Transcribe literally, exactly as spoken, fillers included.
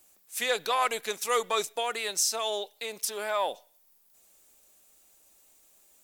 Fear God, who can throw both body and soul into hell.